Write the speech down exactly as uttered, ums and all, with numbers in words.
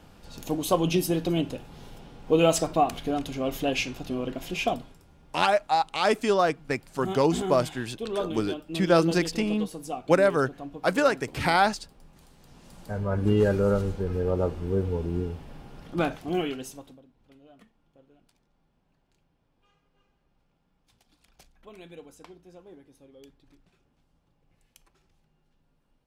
Se focussavo Jinx direttamente poteva scappare perché tanto c'era il flash, infatti mi avrei flashato. I, I I feel like they, for uh, Ghostbusters, uh, was it twenty sixteen? Whatever. I feel like the cast. Eh, ma lì allora mi prendeva la V e morivo. Beh, almeno io avresti fatto perdere tempo. Poi non è vero, queste due te salvavi perché sto arrivando tutti qui.